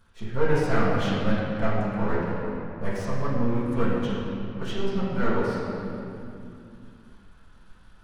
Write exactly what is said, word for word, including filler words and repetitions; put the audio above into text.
She heard a sound as she went down the corridor, like someone moving furniture, but she was not nervous.